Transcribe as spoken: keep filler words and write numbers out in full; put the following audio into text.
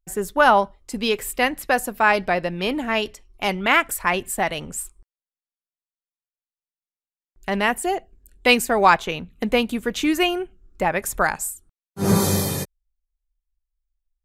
as well to the extent specified by the min height and max height settings. And that's it. Thanks for watching, and thank you for choosing DevExpress.